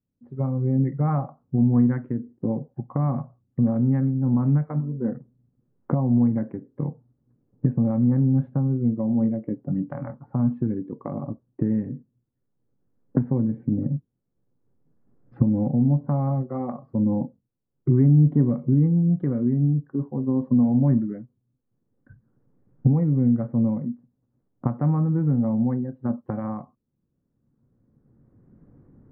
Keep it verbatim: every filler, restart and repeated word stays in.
一番上が重いラケットとか、その網網の真ん中の部分が重いラケット。で、その網網の下の部分が重いラケットみたいなさん種類とかあって、でそうですね。その重さが、その上に行けば、上に行けば上に行くほど、その重い部分。重い部分が、その頭の部分が重いやつだったら、